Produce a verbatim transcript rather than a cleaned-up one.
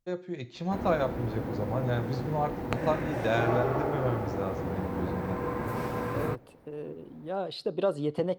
Yapıyor. E, kim hata yapmayacak o zaman? Yani biz bunu artık hata diye değerlendirmememiz lazım benim gözümde. Evet, eee, ya, işte, biraz yetenek